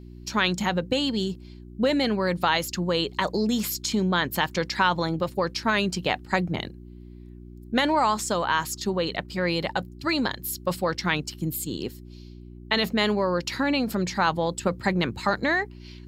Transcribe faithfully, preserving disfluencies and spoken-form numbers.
trying to have a baby, women were advised to wait at least two months after traveling before trying to get pregnant. Men were also asked to wait a period of three months before trying to conceive. And if men were returning from travel to a pregnant partner,